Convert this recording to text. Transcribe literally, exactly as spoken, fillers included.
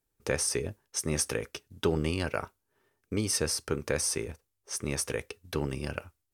se snedstreck donera mises punkt se snedstreck donera.